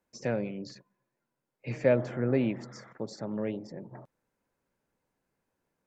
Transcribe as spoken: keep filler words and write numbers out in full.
stones. He felt relieved for some reason.